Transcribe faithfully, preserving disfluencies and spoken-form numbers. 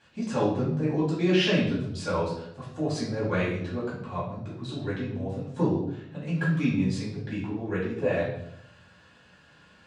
He told them they ought to be ashamed of themselves for forcing their way into a compartment that was already more than full and inconveniencing the people already there.